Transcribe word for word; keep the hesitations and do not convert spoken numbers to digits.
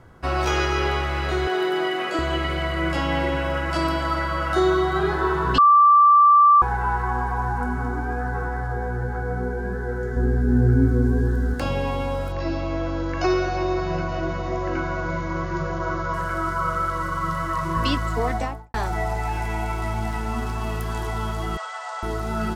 beatport dot com